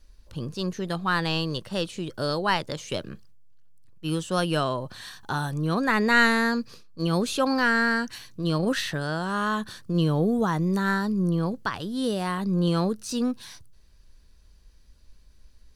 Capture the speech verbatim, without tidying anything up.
品进去的话呢，你可以去额外的选，比如说有呃牛腩啊、牛胸啊、牛舌啊、牛丸啊、牛百叶啊、牛筋。